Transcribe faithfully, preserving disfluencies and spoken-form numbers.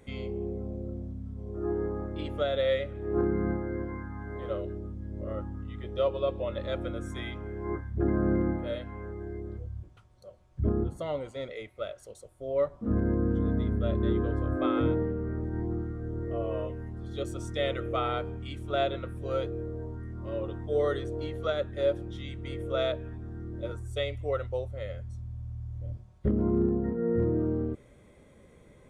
E, E flat A, you know, or you could double up on the F and the C, okay? So the song is in A flat, so it's a four, which is a D flat, then you go to a five. Um, it's just a standard five, E flat in the foot. Uh, the chord is E flat, F, G, B flat, and it's the same chord in both hands. Okay.